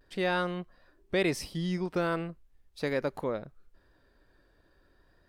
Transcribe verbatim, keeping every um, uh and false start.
Пэрис Хилтон, всякое такое.